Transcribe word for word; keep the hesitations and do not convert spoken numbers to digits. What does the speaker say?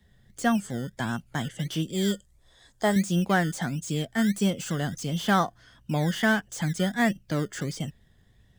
降幅达百分之一。但尽管抢劫案件数量减少，谋杀、强奸案都出现。